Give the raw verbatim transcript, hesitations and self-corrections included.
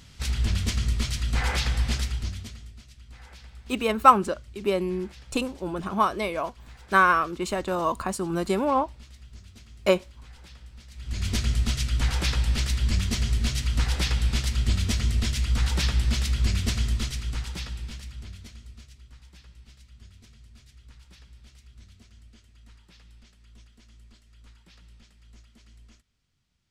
一边放着一边听我们谈话的内容。那我们接下来就开始我们的节目咯。哎、欸，